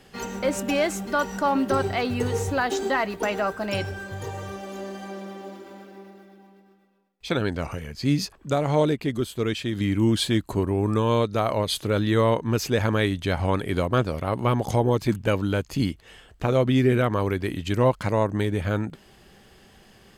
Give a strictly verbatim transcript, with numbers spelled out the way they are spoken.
sbs.com.au slash dari پیدا کنید. شنونده های عزیز، در حالی که گسترش ویروس کرونا در استرالیا مثل همه جهان ادامه دارد و مقامات دولتی تدابیر را مورد اجرا قرار می دهند،